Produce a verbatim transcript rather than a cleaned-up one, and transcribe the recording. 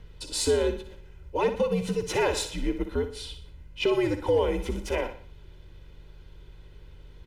said, "Why put me to the test, you hypocrites? Show me the coin for the tap."